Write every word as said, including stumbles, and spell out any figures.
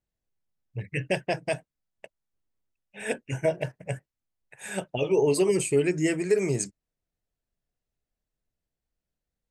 Abi o zaman şöyle diyebilir miyiz?